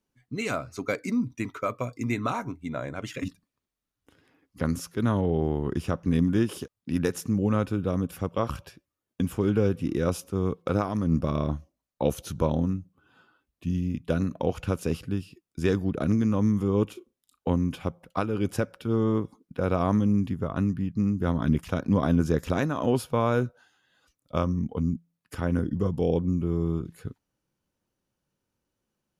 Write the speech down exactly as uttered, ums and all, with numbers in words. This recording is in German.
Näher, sogar in den Körper, in den Magen hinein. Habe ich recht? Ganz genau. Ich habe nämlich die letzten Monate damit verbracht, in Fulda die erste Ramenbar aufzubauen, die dann auch tatsächlich sehr gut angenommen wird, und habe alle Rezepte der Ramen, die wir anbieten. Wir haben eine nur eine sehr kleine Auswahl ähm, und keine überbordende